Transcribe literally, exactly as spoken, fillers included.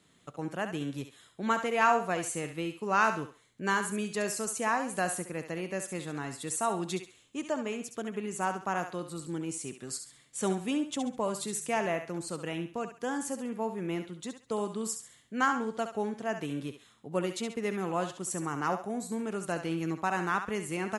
contra a dengue. O material vai ser veiculado nas mídias sociais das Secretarias Regionais de Saúde e também disponibilizado para todos os municípios. São vinte e um posts que alertam sobre a importância do envolvimento de todos na luta contra a dengue. O boletim epidemiológico semanal com os números da dengue no Paraná apresenta